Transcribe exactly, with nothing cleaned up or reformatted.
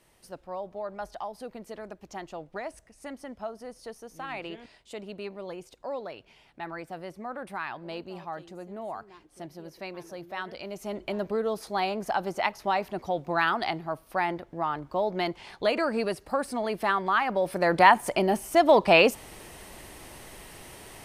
The parole board must also consider the potential risk Simpson poses to society mm-hmm. should he be released early. Memories of his murder trial may be hard to ignore. Simpson was famously found innocent in the brutal slayings of his ex-wife Nicole Brown and her friend Ron Goldman. Later, he was personally found liable for their deaths in a civil case.